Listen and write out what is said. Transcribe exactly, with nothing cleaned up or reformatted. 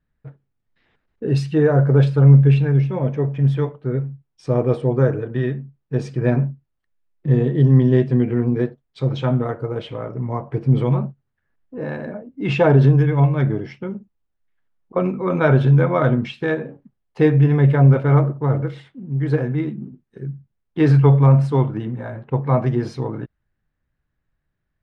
Eski arkadaşlarımın peşine düştüm ama çok kimse yoktu. Sağda soldaydılar. Bir eskiden e, İl Milli Eğitim Müdürlüğü'nde çalışan bir arkadaş vardı. Muhabbetimiz ona. E, iş haricinde bir onunla görüştüm. Onun, onun haricinde malum işte tebdili mekanda ferahlık vardır. Güzel bir e, gezi toplantısı oldu diyeyim yani. Toplantı gezisi oldu diyeyim.